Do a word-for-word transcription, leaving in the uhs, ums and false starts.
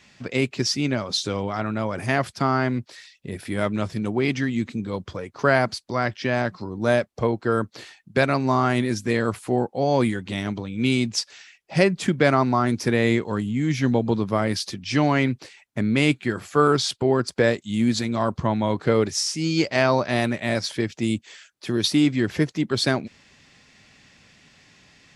a casino. So I don't know, at halftime, if you have nothing to wager, you can go play craps, blackjack, roulette, poker. BetOnline is there for all your gambling needs. Head to BetOnline today or use your mobile device to join and make your first sports bet using our promo code C L N S fifty to receive your fifty percent